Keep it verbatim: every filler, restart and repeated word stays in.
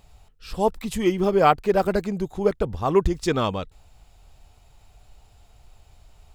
সবকিছু এইভাবে আটকে রাখাটা কিন্তু খুব একটা ভালো ঠেকছে না আমার।